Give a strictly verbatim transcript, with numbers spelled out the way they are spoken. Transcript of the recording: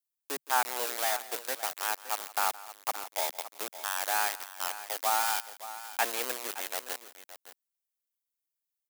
คือทางโรงแรมคุณไม่สามารถทำตามคำขอของลูกค้าได้นะครับเพราะว่าอันนี้มันอยู่ในระบบ